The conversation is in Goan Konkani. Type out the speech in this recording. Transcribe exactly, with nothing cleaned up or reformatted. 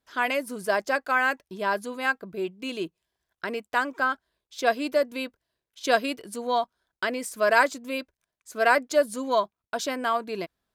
हाणें झुजाच्या काळांत ह्या जुंव्यांक भेट दिली आनी तांकां शहीद द्वीप, शहीद जुंवो आनी स्वराज द्वीप, स्वराज्य जुंवो अशें नांव दिलें.